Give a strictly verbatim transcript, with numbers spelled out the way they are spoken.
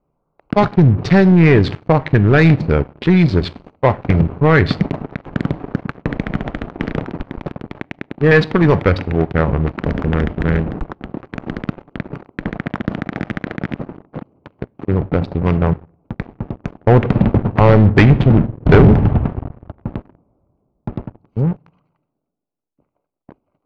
Fucking ten years fucking later. Jesus fucking Christ. Yeah, it's probably not best to walk out on the fucking open road. Probably not best to run down. Hold R and B to build? What?